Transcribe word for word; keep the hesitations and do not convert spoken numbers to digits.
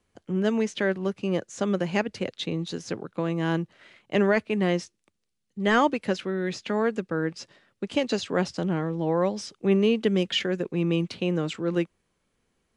And then we started looking at some of the habitat changes that were going on and recognized now, because we restored the birds, we can't just rest on our laurels. We need to make sure that we maintain those really